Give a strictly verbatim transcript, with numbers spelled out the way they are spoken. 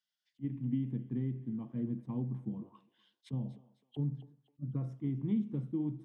irgendwie vertreten nach einer Zauberformel. So, und das geht nicht, dass du